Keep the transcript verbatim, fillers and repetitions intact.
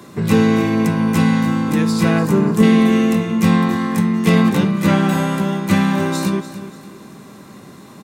Yes, I believe.